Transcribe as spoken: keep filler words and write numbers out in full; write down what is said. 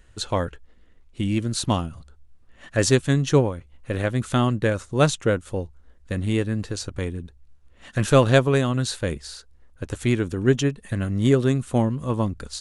his heart. He even smiled, as if in joy at having found death less dreadful than he had anticipated, and fell heavily on his face at the feet of the rigid and unyielding form of Uncas.